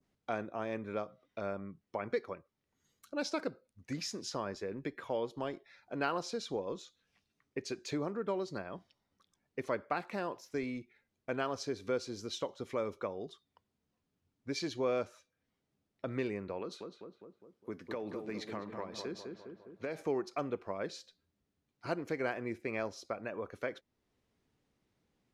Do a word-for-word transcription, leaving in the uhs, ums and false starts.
and I ended up um, buying Bitcoin. And I stuck a decent size in because my analysis was, it's at two hundred dollars now. If I back out the analysis versus the stock to flow of gold, this is worth a million dollars with the gold at these current prices. Therefore, it's underpriced. I hadn't figured out anything else about network effects.